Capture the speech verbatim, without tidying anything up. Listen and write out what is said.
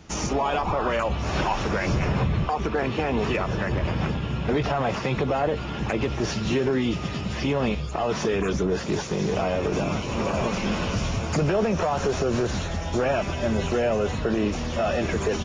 slide off that rail, off the Grand Canyon. Off the Grand Canyon? Yeah, off the Grand Canyon. Every time I think about it, I get this jittery feeling. I would say it is the riskiest thing that I ever done. The building process of this ramp and this rail is pretty uh, intricate.